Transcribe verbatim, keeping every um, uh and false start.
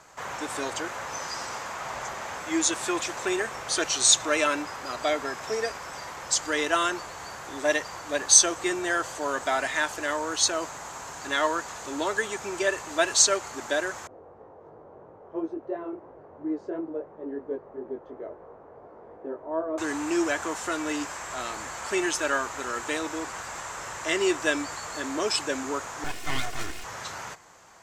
the filter. Use a filter cleaner, such as spray-on uh, BioGuard Clean It. Spray it on, let it let it soak in there for about a half an hour or so, an hour. The longer you can get it, let it soak, the better. Hose it down, reassemble it, and you're good. You're good to go. There are other new eco-friendly um, cleaners that are that are available. Any of them, and most of them, work.